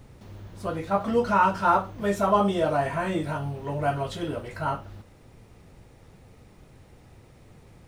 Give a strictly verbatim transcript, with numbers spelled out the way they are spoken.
สวัสดีครับคุณลูกค้าครับไม่ทราบว่ามีอะไรให้ทางโรงแรมเราช่วยเหลือไหมครับ